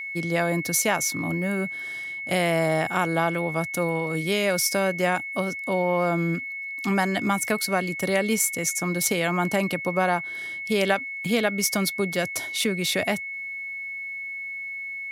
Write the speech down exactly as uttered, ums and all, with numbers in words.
vilja och entusiasm. Och nu eh, alla har lovat att ge och stödja. Och, och, men man ska också vara lite realistisk, som du säger. Om man tänker på bara hela, hela biståndsbudget tjugo tjugoett.